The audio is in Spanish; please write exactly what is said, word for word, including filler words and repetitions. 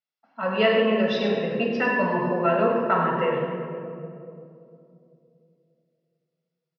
Había tenido siempre ficha como jugador amateur.